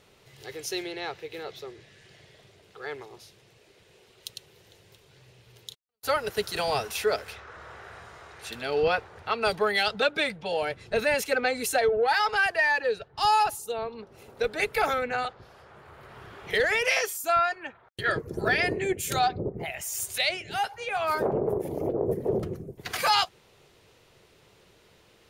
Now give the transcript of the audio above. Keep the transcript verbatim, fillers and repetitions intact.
I can see me now picking up some grandmas. I'm starting to think you don't like the truck. But you know what? I'm gonna bring out the big boy. The thing that's gonna make you say, wow, my dad is awesome. The big kahuna. Here it is, son. Your brand new truck has state of the art cup.